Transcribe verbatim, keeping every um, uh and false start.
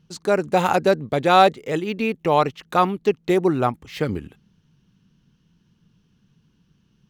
منٛز کر دَہ عدد Bajaj L E D torch کم تہٕ ٹیبٕل لنٛپ شٲمِل۔